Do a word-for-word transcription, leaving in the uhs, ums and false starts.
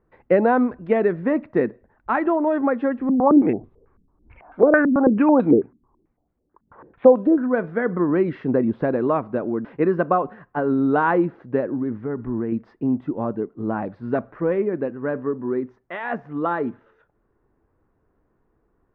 and I'm get evicted, I don't know if my church will want me. What are they going to do with me? So this reverberation that you said, I love that word. It is about a life that reverberates into other lives. It's a prayer that reverberates as life